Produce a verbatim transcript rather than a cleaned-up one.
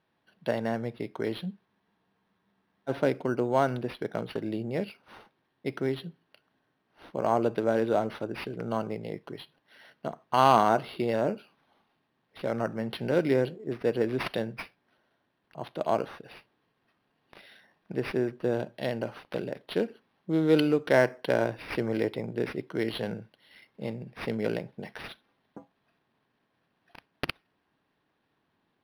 dynamic equation. Alpha equal to one, this becomes a linear equation. For all of the values of alpha, this is a nonlinear equation. Now R here, which I have not mentioned earlier, is the resistance of the orifice. This is the end of the lecture. We will look at uh, simulating this equation in Simulink next.